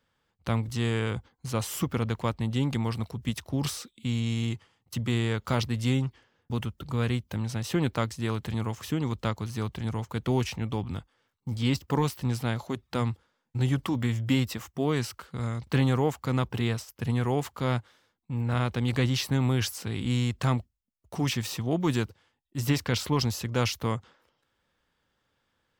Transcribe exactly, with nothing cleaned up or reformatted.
там, где за суперадекватные деньги можно купить курс, и тебе каждый день будут говорить, там, не знаю, сегодня так сделай тренировку, сегодня вот так вот сделай тренировку. Это очень удобно. Есть просто, не знаю, хоть там на Ютубе вбейте в поиск э, тренировка на пресс, тренировка на там ягодичные мышцы, и там куча всего будет. Здесь, конечно, сложность всегда, что